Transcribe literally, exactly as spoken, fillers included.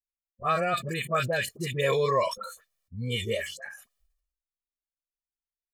Пора преподать тебе урок, невежда.